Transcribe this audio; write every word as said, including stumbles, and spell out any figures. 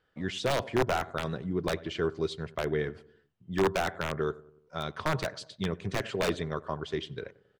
yourself, your background that you would like to share with listeners by way of your background or uh, context, you know, contextualizing our conversation today.